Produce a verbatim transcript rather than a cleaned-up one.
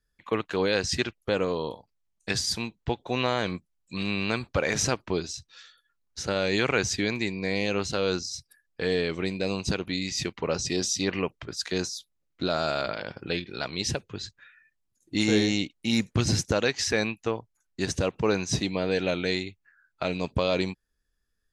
con lo que voy a decir, pero es un poco una, em- una empresa, pues. O sea, ellos reciben dinero, ¿sabes? Eh, brindan un servicio, por así decirlo, pues que es la, la, la misa, pues. Sí, Y, y pues estar exento y estar por encima de la ley al no pagar impuestos